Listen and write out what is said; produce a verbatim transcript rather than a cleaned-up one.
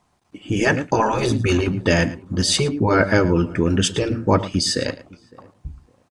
He had always believed that the sheep were able to understand what he said.